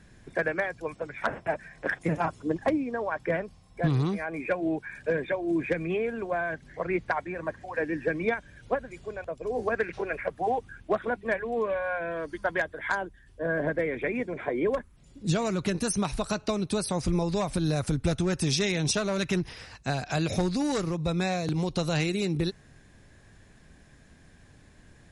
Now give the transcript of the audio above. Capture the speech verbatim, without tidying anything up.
سلامات ومش حتى اختراق من أي نوع كان كان يعني جو جو جميل وحرية التعبير مكفولة للجميع، وهذا اللي كنا ننظروه وهذا اللي كنا نحبوه وخلفنا له بطبيعة الحال هدايا جيد ونحييه. جوال لو كان تسمح فقط نتوسعوا في الموضوع في في البلاتوات الجاية إن شاء الله، ولكن الحضور ربما المتظاهرين بال